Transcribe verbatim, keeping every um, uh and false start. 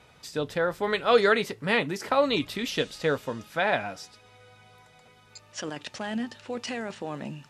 Still terraforming? Oh, you already... T Man, these Colony two ships terraform fast. Select planet for terraforming.